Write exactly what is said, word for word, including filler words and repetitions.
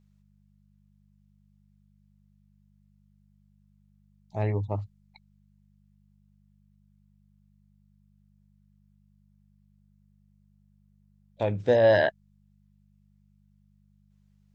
ايوه صح. طيب آه،